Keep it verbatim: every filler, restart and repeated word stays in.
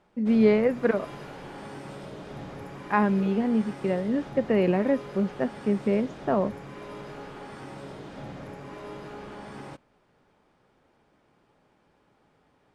diez, pero amiga, ni siquiera dices que te dé las respuestas. ¿Qué es esto?